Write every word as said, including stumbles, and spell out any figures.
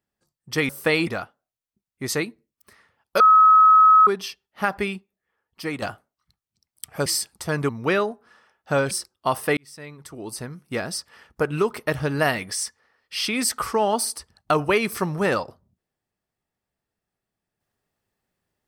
J theta. You see? Language, happy, Jada. Her face turned to Will. Hers are facing towards him, yes. But look at her legs. She's crossed away from Will.